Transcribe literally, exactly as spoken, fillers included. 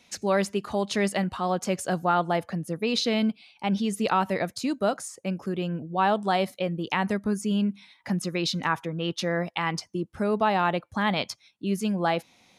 explores the cultures and politics of wildlife conservation, and he's the author of two books, including Wildlife in the Anthropocene, Conservation After Nature, and The Probiotic Planet, Using Life